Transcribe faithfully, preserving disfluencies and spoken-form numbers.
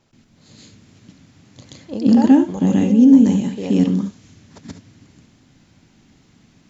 игра муравьиная ферма